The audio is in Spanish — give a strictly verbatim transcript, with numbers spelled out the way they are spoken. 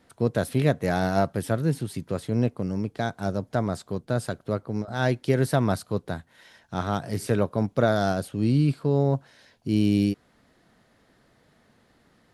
Mascotas, fíjate, a a pesar de su situación económica, adopta mascotas, actúa como, ay, quiero esa mascota. Ajá, y se lo compra a su hijo